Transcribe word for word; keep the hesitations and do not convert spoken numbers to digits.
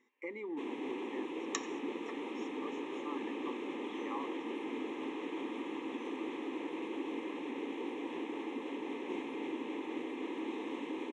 Anyone who attends a C test must sign a confidentiality agreement.